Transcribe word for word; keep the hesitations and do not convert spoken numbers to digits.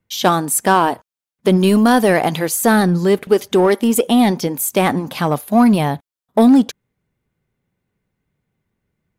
Sean Scott. The new mother and her son lived with Dorothy's aunt in Stanton, California, only